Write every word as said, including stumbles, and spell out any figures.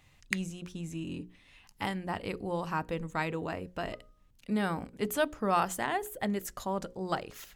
easy peasy and that it will happen right away. But no, it's a process and it's called life.